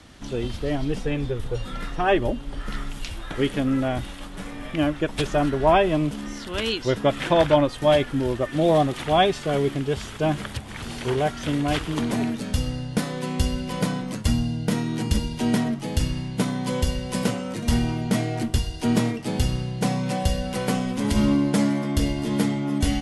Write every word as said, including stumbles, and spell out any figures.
These down this end of the table, we can uh, you know, get this underway, and sweet. We've got cob on its way, and we've got more on its way, so we can just uh, relaxing making more.